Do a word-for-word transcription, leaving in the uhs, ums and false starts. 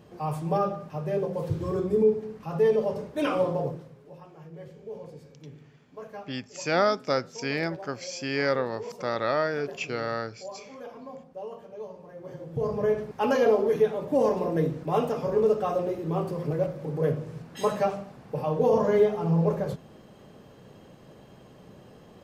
caafimaad hadday noqoto dowladnimo hadday noqoto dhinac walbaba waxaan nahay meesha ugu hooseysa adduunka пятьдесят оттенков серого вторая часть annagana wixii aan ku hormarnay maanta xornimada qaadanay maanta wax naga burbureen marka waxa ugu horeeya aan horumarkaas